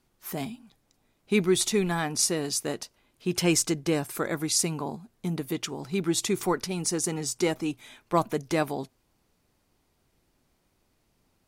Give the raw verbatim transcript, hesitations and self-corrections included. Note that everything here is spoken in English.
thing. Hebrews two nine says that he tasted death for every single individual. Hebrews two fourteen says in his death he brought the devil